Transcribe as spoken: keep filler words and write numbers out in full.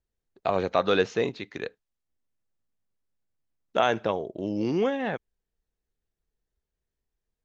Ela já tá adolescente? cria- Ah, então, o um é.